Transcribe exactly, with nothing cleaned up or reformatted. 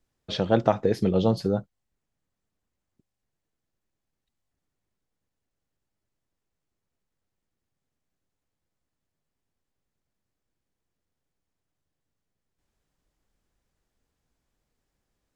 شغال تحت اسم الاجانس ده.